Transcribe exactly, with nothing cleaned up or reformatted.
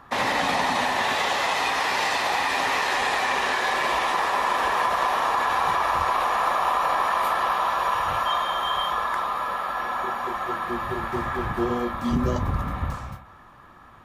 ボビナ